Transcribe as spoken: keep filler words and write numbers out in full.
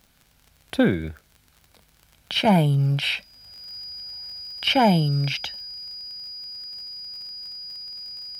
two. Change, changed.